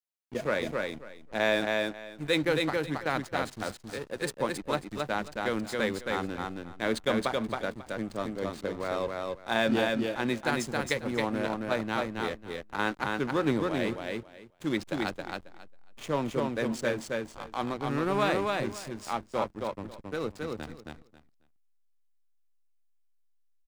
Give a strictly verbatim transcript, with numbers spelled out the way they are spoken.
Yeah, train, yeah. train, and, and then goes then back goes to his dad's house. house. At this point, he's left his dad to go and stay with Anne, and, and now he's gone back to his dad. Things aren't going so well, um, yeah, yeah. and his dad's getting you on a plane out here, and after running away to his dad, Sean Sean then says, "says I'm not going to run away. I've got responsibilities now."